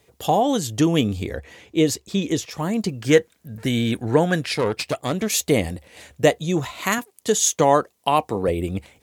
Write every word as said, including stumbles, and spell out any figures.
Paul is doing here is he is trying to get the Roman church to understand that you have to start operating